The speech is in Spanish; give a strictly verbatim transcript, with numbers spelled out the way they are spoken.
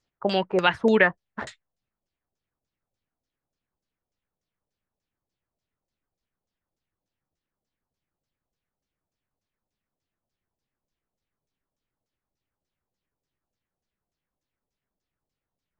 como que basura.